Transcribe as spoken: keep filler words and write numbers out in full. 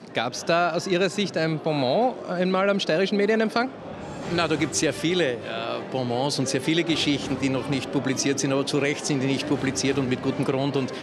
Gab es da aus Ihrer Sicht ein Bonbon einmal am steirischen Medienempfang? Na, da gibt es sehr viele äh, Bonbons und sehr viele Geschichten, die noch nicht publiziert sind, aber zu Recht sind die nicht publiziert und mit gutem Grund. Und